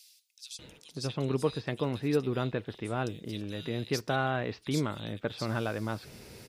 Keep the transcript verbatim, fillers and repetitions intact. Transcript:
Estos son grupos que se han conocido durante el festival y le tienen cierta estima eh, personal además.